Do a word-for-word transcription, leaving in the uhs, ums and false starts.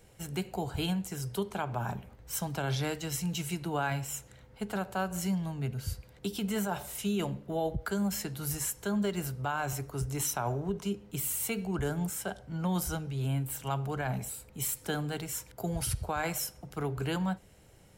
decorrentes do trabalho. São tragédias individuais, retratadas em números, e que desafiam o alcance dos estándares básicos de saúde e segurança nos ambientes laborais, estándares com os quais o programa